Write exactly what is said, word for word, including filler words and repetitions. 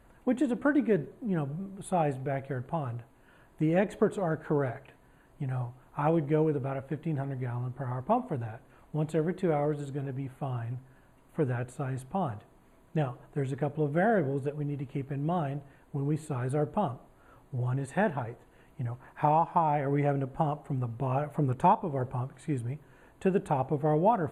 which is a pretty good, you know, sized backyard pond. The experts are correct. You know, I would go with about a fifteen hundred gallon per hour pump for that. Once every two hours is going to be fine for that size pond. Now, there's a couple of variables that we need to keep in mind when we size our pump. One is head height. You know, how high are we having to pump from the bottom, from the top of our pump, excuse me, to the top of our water